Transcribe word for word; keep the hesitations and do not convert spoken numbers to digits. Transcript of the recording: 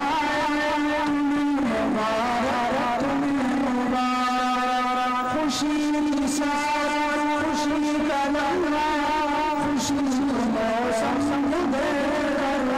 खुशी का खुशी